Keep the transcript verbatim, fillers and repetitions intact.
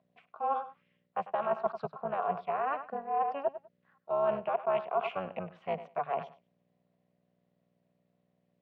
Koch, was damals noch zu Kuna und Jahr gehörte. Und dort war ich auch schon im Sales-Bereich.